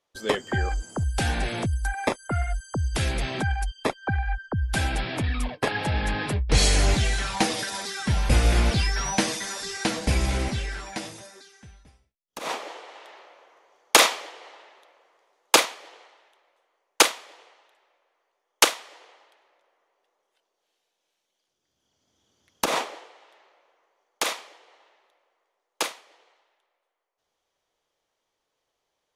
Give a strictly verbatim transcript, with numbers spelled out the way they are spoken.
they appear.